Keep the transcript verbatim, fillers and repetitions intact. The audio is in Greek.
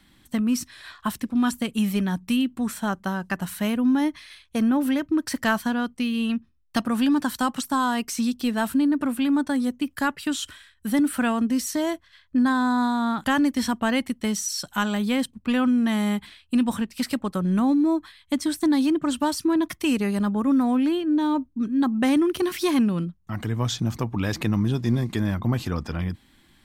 εμείς αυτοί που είμαστε οι δυνατοί, που θα τα καταφέρουμε, ενώ βλέπουμε ξεκάθαρα ότι τα προβλήματα αυτά, όπως τα εξηγεί και η Δάφνη, είναι προβλήματα γιατί κάποιος δεν φρόντισε να κάνει τις απαραίτητες αλλαγές που πλέον είναι υποχρεωτικές και από τον νόμο, έτσι ώστε να γίνει προσβάσιμο ένα κτίριο για να μπορούν όλοι να, να μπαίνουν και να βγαίνουν. Ακριβώς είναι αυτό που λες και νομίζω ότι είναι και ακόμα χειρότερα.